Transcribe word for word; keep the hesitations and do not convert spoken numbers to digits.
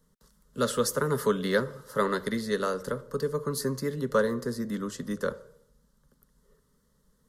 La sua strana follia, fra una crisi e l'altra, poteva consentirgli parentesi di lucidità.